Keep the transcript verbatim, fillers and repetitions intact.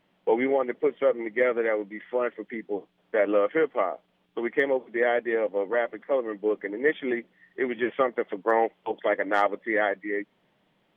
but we wanted to put something together that would be fun for people that love hip-hop. So we came up with the idea of a rap and coloring book, and initially it was just something for grown folks, like a novelty idea.